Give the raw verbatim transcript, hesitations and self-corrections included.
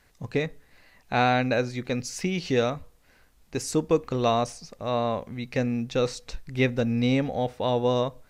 Okay, and as you can see here, the super class, uh, we can just give the name of our